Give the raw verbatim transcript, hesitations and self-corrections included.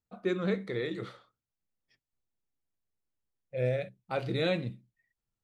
ter no recreio. É, Adriane,